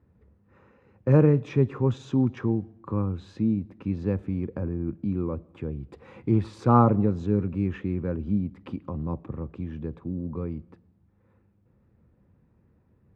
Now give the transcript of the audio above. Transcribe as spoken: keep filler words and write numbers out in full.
Eredj egy hosszú csókkal, szíd ki Zefír elől illatjait, és szárnyad zörgésével híd ki a napra kisdet húgait.